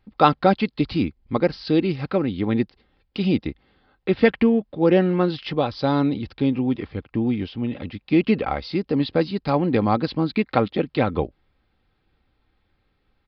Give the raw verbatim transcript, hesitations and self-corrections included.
کانٛہہ کانٛہہ چھِ تِتھی مگر سٲری ہٮ۪کو نہٕ یہِ ؤنِتھ کِہیٖنۍ تہِ اِفٮ۪کٹِو کورٮ۪ن منٛز چھُ باسان یِتھ کٔنۍ روٗدۍ اِفٮ۪کٹِو یُس وۄنۍ اٮ۪جوکیٹِڈ آسہِ تٔمِس پَزِ یہِ تھاوُن دٮ۪ماغس منٛز کہِ کلچر کیٛاہ گوٚو